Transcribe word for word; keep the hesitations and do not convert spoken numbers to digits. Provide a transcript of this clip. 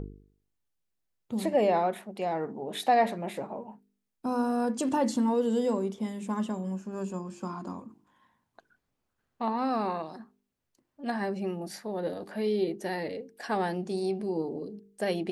这对，个也要出第二部，是大概什么时候？呃，记不太清了，我只是有一天刷小红书的时候刷到了。哦，那还挺不错的，可以在看完第一部再一遍。